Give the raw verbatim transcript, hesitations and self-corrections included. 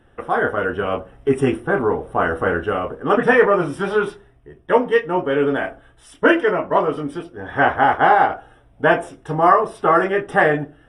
a firefighter job, it's a federal firefighter job. And let me tell you, brothers and sisters, it don't get no better than that. Speaking of brothers and sisters, ha ha ha, that's tomorrow starting at ten.